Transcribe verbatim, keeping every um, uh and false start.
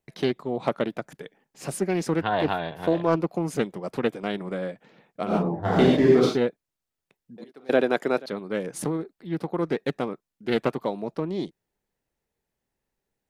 傾向を測りたくて、さすがにそれってフはいはいはォーい。ムアンドコンセントが取れてないので、あのは営業とい。して認められなくなっちゃうので、そういうところで得たデータとかをもとに